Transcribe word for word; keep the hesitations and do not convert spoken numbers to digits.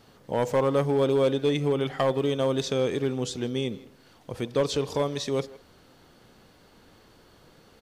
وغفر له ولوالديه وللحاضرين ولسائر المسلمين. وفي الدرس الخامس